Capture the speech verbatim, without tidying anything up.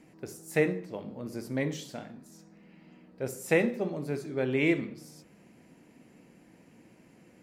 das Zentrum unseres Menschseins, das Zentrum unseres Überlebens.